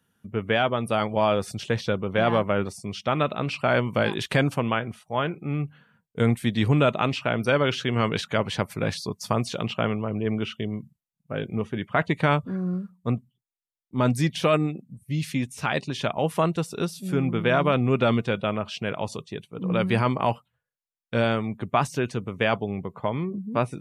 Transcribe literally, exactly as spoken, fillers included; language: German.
Bewerbern sagen, wow, das ist ein schlechter Bewerber, ja. weil das ist ein Standardanschreiben, weil ja. ich kenne von meinen Freunden irgendwie die hundert Anschreiben selber geschrieben haben. Ich glaube, ich habe vielleicht so zwanzig Anschreiben in meinem Leben geschrieben, weil nur für die Praktika. Mhm. Und man sieht schon, wie viel zeitlicher Aufwand das ist für einen mhm. Bewerber, nur damit er danach schnell aussortiert wird. Mhm. Oder wir haben auch ähm, gebastelte Bewerbungen bekommen, mhm. was